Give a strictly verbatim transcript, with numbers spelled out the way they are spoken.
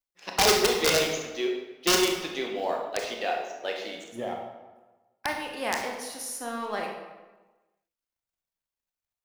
I agree Jay needs to do Jay needs to do more, like she does. Like she's Yeah. I mean, yeah, it's just so like